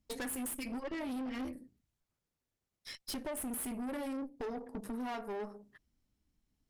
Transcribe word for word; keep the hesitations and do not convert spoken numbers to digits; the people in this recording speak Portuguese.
Tipo assim, segura aí, né? Tipo assim, segura aí um pouco, por favor.